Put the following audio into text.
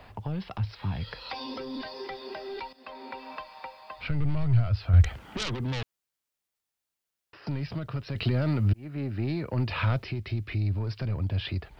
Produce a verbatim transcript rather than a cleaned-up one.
Rolf Asfalk. Schönen guten Morgen, Herr Asfalk. Ja, guten Morgen. Zunächst mal kurz erklären, W W W und H T T P, wo ist da der Unterschied?